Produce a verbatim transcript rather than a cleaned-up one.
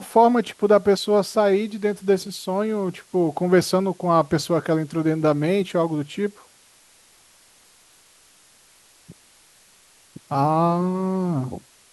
forma, tipo, da pessoa sair de dentro desse sonho, tipo, conversando com a pessoa que ela entrou dentro da mente, ou algo do tipo? Ah,